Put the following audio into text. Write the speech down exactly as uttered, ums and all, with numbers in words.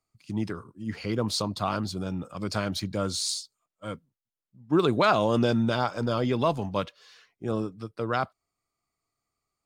you can either, you hate him sometimes, and then other times he does uh, really well. And then that, and now you love him. But, you know, the, the Raptors